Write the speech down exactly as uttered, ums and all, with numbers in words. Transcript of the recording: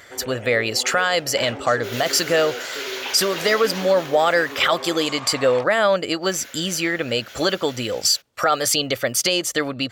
with various tribes and part of Mexico. So if there was more water calculated to go around, it was easier to make political deals, promising different states there would be